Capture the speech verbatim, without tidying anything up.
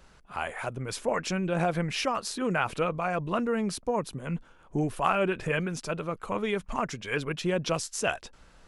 I had the misfortune to have him shot soon after by a blundering sportsman who fired at him instead of a covey of partridges which he had just set.